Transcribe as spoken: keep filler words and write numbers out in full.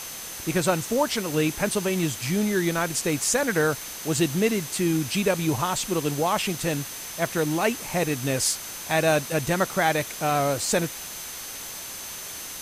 Because unfortunately, Pennsylvania's junior United States Senator was admitted to G W Hospital in Washington after lightheadedness at a, a Democratic uh, Senate